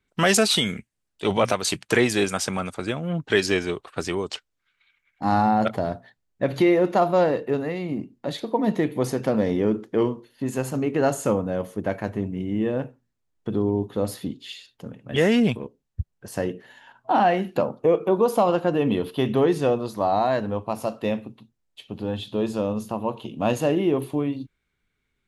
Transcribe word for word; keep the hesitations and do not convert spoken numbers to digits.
Mas assim, eu botava tipo três vezes na semana eu fazia um, três vezes eu fazia outro. Ah, tá. É porque eu tava, eu nem, acho que eu comentei com você também. Eu, eu fiz essa migração, né? Eu fui da academia pro CrossFit também, E mas aí? tipo, eu saí. Ah, então, eu, eu gostava da academia. Eu fiquei dois anos lá, era meu passatempo, tipo, durante dois anos tava ok. Mas aí eu fui.